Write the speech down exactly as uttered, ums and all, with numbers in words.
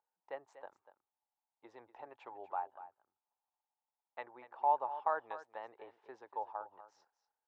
dents them, is impenetrable by them. And we call the hardness then a physical hardness.